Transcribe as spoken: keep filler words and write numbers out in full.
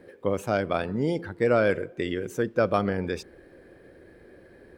こう裁判にかけられるっていうそういった場面でした。